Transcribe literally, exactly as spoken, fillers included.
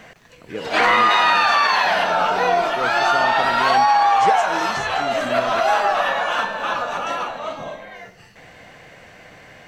We have a song coming in. Just released.